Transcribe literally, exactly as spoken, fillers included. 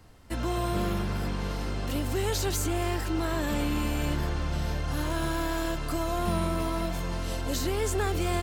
Бог превыше всех моих оков, жизнь навек.